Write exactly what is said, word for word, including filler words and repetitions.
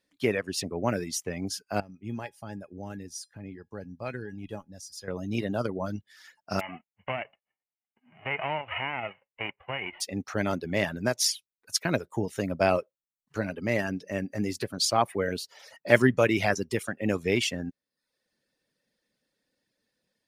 get every single one of these things. Um, you might find that one is kind of your bread and butter and you don't necessarily need another one. Um, but they all have a place in print on demand. And that's, that's kind of the cool thing about print on demand and, and these different softwares. Everybody has a different innovation